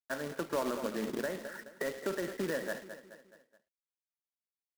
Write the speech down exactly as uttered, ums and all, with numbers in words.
Running तो problem हो जाएगी, राइट। टेस्ट तो टेस्ट ही रहता है।